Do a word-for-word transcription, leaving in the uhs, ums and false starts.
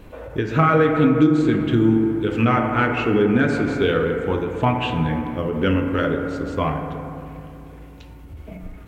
is highly conducive to, if not actually necessary, for the functioning of a democratic society.